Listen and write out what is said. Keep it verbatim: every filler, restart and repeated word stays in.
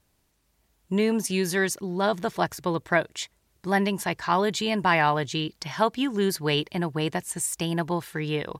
Noom's users love the flexible approach, blending psychology and biology to help you lose weight in a way that's sustainable for you.